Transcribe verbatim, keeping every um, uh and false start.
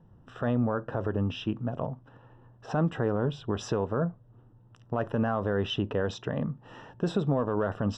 framework covered in sheet metal. Some trailers were silver, like the now very chic Airstream. This was more of a reference